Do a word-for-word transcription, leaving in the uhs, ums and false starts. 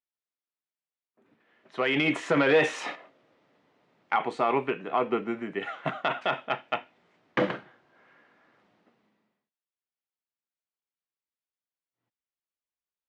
That's why you need some of this apple cider.